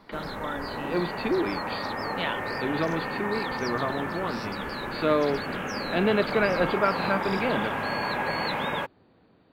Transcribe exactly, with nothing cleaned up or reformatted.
on quarantine. It was two weeks. Yeah. It was almost two weeks they were home on quarantine. So, and then it's gonna, it's about to happen again.